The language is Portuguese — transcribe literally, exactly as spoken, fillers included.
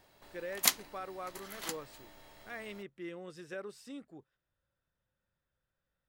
Crédito para o agronegócio. A M P onze zero cinco